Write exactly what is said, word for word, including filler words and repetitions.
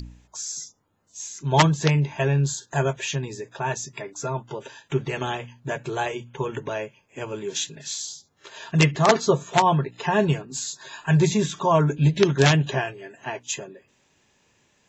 Mount Saint Helens eruption is a classic example to deny that lie told by evolutionists. And it also formed canyons, and this is called Little Grand Canyon actually.